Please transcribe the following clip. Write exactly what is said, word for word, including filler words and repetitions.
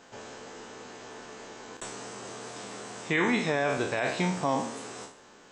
Here we have the vacuum pump